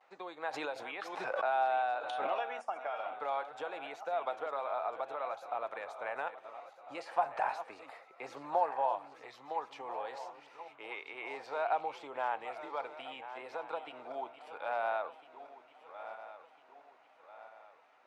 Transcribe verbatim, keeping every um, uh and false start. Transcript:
Tu, Ignasi, l'has vist? Uh, però, no l'he vist encara. Però jo l'he vist, el vaig veure, el vaig veure a, la, a la preestrena i és fantàstic, és molt bo, és molt xulo, és, és emocionant, és divertit, és entretingut. Uh,